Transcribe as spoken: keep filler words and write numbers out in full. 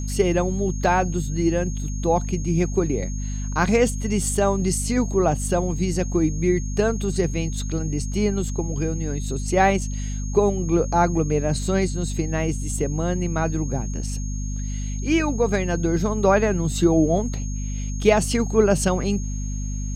serão multados durante o toque de recolher. A restrição de circulação visa coibir tanto os eventos clandestinos como reuniões sociais com aglomerações nos finais de semana e madrugadas. E o governador João Dória anunciou ontem que a circulação em